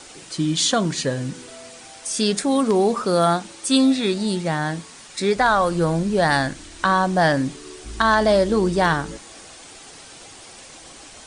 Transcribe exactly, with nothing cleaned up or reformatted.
及圣神。起初如何，今日亦然，直到永远。阿们。阿肋路亚。